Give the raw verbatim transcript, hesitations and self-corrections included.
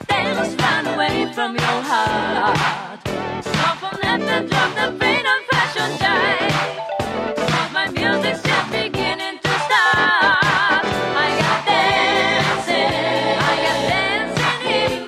They must run away from your heart. Come from left and drop the brain on fashion jive. Cause my music's just beginning to start. I got dancing, I got dancing in